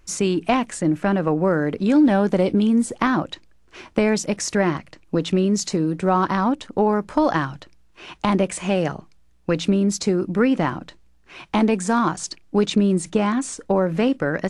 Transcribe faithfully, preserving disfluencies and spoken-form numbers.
see X in front of a word, you'll know that it means out. There's extract, which means to draw out or pull out, and exhale, which means to breathe out, and exhaust, which means gas or vapor